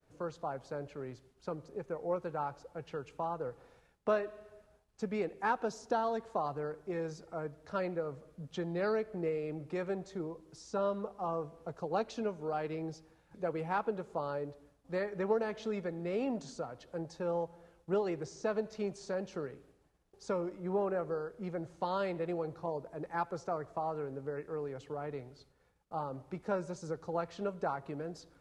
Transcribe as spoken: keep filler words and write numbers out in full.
the first five centuries, some, if they're Orthodox, a church father. But to be an apostolic father is a kind of generic name given to some of a collection of writings that we happen to find. They, they weren't actually even named such until really the seventeenth century. So you won't ever even find anyone called an apostolic father in the very earliest writings, um, because this is a collection of documents